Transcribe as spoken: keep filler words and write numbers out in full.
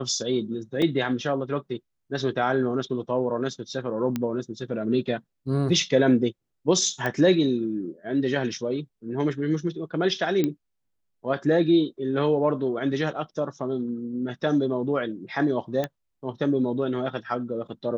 الصعيد. الصعيد دي ما شاء الله دلوقتي ناس متعلمه وناس متطوره وناس بتسافر اوروبا وناس بتسافر امريكا. امم مفيش الكلام ده. بص هتلاقي ال... عنده جهل شويه ان هو مش مش مش ما كملش تعليمي، وهتلاقي اللي هو برضه عنده جهل اكتر فمهتم بموضوع الحامي واخداه، مهتم بموضوع ان هو ياخد حقه وياخد طرف